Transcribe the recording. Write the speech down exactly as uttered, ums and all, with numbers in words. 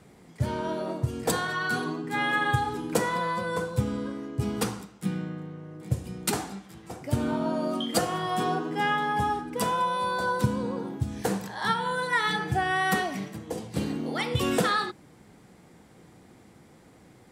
Go, go, go, go. Go, go, go, go. Oh, lover, when you come.